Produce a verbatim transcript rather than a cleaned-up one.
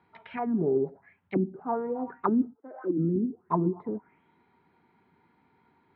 camels and carrying uncertainly onto